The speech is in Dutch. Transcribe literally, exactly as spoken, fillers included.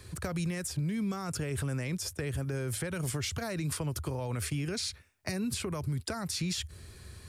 Het kabinet nu maatregelen neemt tegen de verdere verspreiding van het coronavirus en zodat mutaties